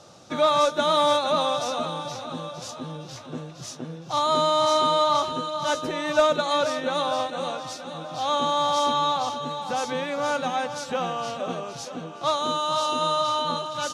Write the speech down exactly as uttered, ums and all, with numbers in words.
آه قتيل الأريان آه زبيب العشاق آه